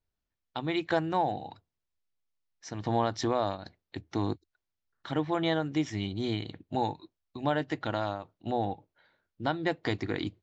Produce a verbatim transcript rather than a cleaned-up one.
アメリカの、その友達は、えっと、カリフォルニアのディズニーに、もう生まれてから、もう何百回ってくらい行っ